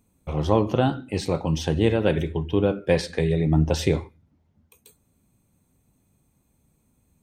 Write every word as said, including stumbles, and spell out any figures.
Per resoldre és la consellera d'Agricultura, Pesca i Alimentació.